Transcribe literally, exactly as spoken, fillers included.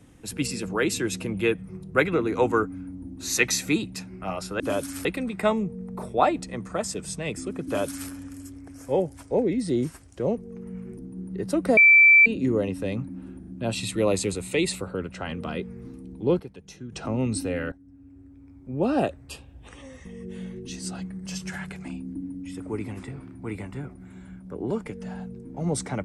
A species of racers can get regularly over six feet. Uh, so that they can become quite impressive snakes. Look at that. Oh, oh, easy. Don't, it's okay. Eat you or anything. Now she's realized there's a face for her to try and bite. Look at the two tones there. What? She's like, just tracking me. She's like, what are you gonna do? What are you gonna do? But look at that. Almost kind of